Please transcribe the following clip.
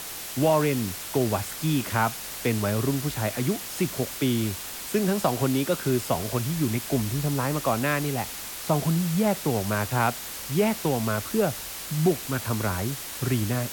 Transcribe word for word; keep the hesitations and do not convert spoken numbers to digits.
วอร์เรน โกวาสกี้ครับเป็นวัยรุ่นผู้ชายอายุสิบหกปีซึ่งทั้งสองคนนี้ก็คือสองคนที่อยู่ในกลุ่มที่ทำร้ายมาก่อนหน้านี่แหละสองคนนี้แยกตัวออกมาครับแยกตัวออกมาเพื่อบุกมาทำร้ายรีน่า